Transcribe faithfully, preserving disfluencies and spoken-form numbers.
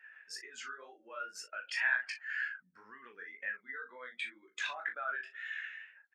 Israel was attacked brutally, and we are going to talk about it